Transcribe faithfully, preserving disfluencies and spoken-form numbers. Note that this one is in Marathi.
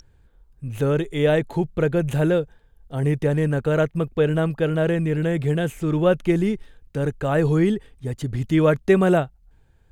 जर ए.आय. खूप प्रगत झालं आणि त्याने नकारात्मक परिणाम करणारे निर्णय घेण्यास सुरुवात केली तर काय होईल याची भीती वाटते मला.